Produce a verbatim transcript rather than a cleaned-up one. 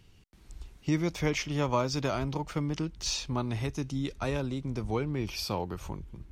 Hier wird fälschlicherweise der Eindruck vermittelt, man hätte die eierlegende Wollmilchsau gefunden.